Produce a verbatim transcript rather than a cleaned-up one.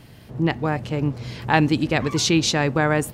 networking um, that you get with the She Show, whereas